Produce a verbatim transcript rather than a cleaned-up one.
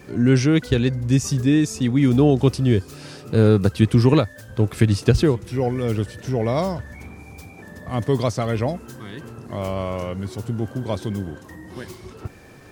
le jeu qui allait décider si oui ou non on continuait. Euh, bah, tu es toujours là, donc félicitations. Je suis toujours là, je suis toujours là, un peu grâce à Régent, oui. euh, mais surtout beaucoup grâce au nouveau. Ouais.